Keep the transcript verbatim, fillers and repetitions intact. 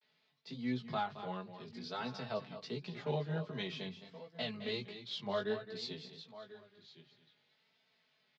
To use platform is designed to help you take control of your information and make smarter decisions.